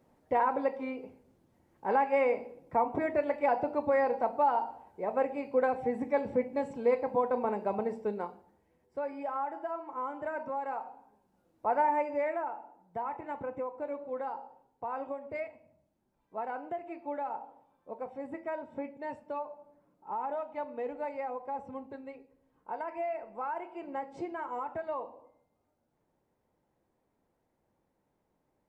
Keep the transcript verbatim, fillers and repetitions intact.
ట్యాబ్లకి అలాగే కంప్యూటర్లకి అతుక్కుపోయారు తప్ప ఎవరికి కూడా ఫిజికల్ ఫిట్నెస్ లేకపోవడం మనం గమనిస్తున్నాం. సో ఈ ఆడుదాం ఆంధ్ర ద్వారా పదహైదేళ్ల దాటిన ప్రతి ఒక్కరూ కూడా పాల్గొంటే వారందరికీ కూడా ఒక ఫిజికల్ ఫిట్నెస్తో ఆరోగ్యం మెరుగయ్యే అవకాశం ఉంటుంది. అలాగే వారికి నచ్చిన ఆటలో